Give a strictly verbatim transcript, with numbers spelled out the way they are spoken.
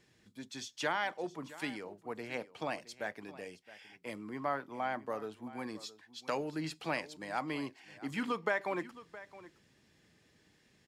this giant open field where they had plants back in the day. And me and my Lion brothers, we went and stole these plants, man. I mean, if you look back on it,